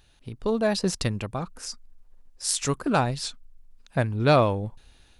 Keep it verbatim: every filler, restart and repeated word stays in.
He pulled out his tinderbox, struck a light, and lo,